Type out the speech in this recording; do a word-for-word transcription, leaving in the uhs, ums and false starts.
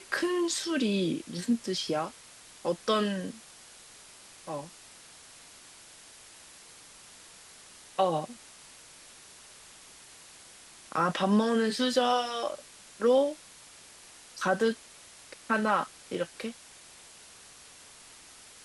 큰 술이 무슨 뜻이야? 어떤, 어, 어, 아, 밥 먹는 수저로 가득 하나, 이렇게?